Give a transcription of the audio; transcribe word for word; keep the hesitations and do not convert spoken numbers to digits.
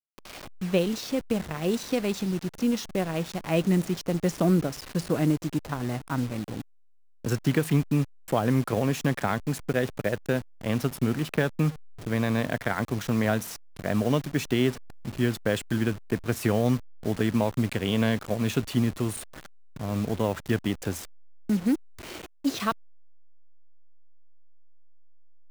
Welche Bereiche, welche medizinischen Bereiche eignen sich denn besonders für so eine digitale Anwendung? Also D I G A finden vor allem im chronischen Erkrankungsbereich breite Einsatzmöglichkeiten. Also wenn eine Erkrankung schon mehr als drei Monate besteht, und hier als Beispiel wieder Depression oder eben auch Migräne, chronischer Tinnitus ähm, oder auch Diabetes. Mhm. Ich habe